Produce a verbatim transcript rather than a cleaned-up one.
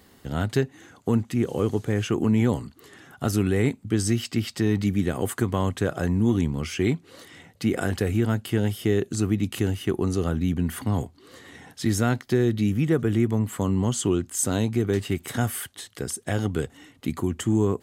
Emirate und die Europäische Union. Azoulay besichtigte die wiederaufgebaute Al-Nuri-Moschee, die Al-Tahira-Kirche sowie die Kirche Unserer Lieben Frau. Sie sagte, die Wiederbelebung von Mossul zeige, welche Kraft das Erbe, die Kultur